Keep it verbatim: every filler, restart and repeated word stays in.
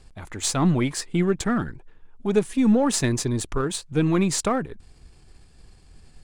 After some weeks, he returned, with a few more cents in his purse than when he started.